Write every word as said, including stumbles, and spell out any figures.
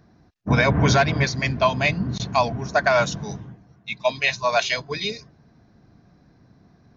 Podeu posar-hi més menta o menys, al gust de cadascú, i com més la deixeu bullir,